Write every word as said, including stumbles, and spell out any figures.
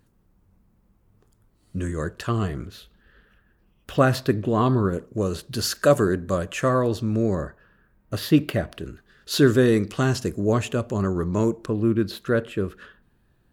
New York Times. Plastiglomerate was discovered by Charles Moore, a sea captain, surveying plastic washed up on a remote, polluted stretch of